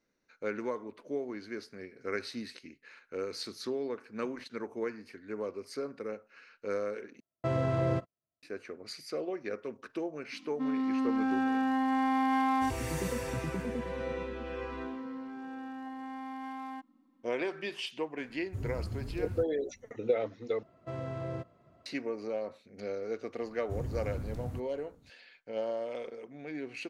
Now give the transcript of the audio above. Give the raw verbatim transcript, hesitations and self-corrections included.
Льва Гудкова, известный российский социолог, научный руководитель Левада-центра. О чем? О социологии, о том, кто мы, что мы и что мы думаем. Лев Дмитриевич, добрый день, здравствуйте. Добрый вечер, да, да. Спасибо за этот разговор, заранее вам говорю. Мы